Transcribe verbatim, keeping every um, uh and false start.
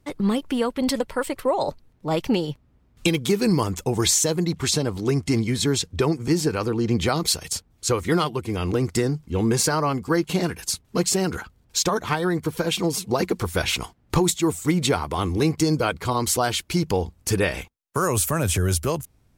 might be open to the perfect role, like me. In a given month, over seventy percent of LinkedIn users don't visit other leading job sites. So if you're not looking on LinkedIn, you'll miss out on great candidates like Sandra. Start hiring professionals like a professional. Post your free job on linkedin dot com slash people today. Burrow's furniture is built...